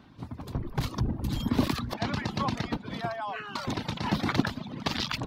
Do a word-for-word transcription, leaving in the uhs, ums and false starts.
Enemy dropping into the A R.